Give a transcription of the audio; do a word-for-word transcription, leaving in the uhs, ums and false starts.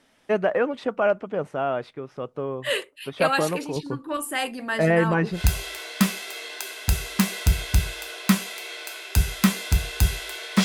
Verdade, eu não tinha parado pra pensar, acho que eu só tô, tô Eu acho chapando que a um gente não pouco. consegue É, imaginar o. imagina.